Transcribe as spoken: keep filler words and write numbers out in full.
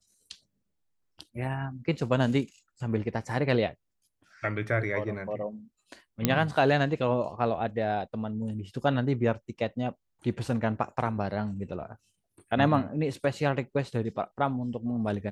Ya, mungkin coba nanti sambil kita cari kali ya. Sambil cari aja nanti. Banyak kan sekalian nanti kalau kalau ada temanmu yang di situ kan nanti biar tiketnya dipesankan Pak Pram bareng gitu loh. Karena hmm. emang ini special request dari Pak Pram untuk mengembalikan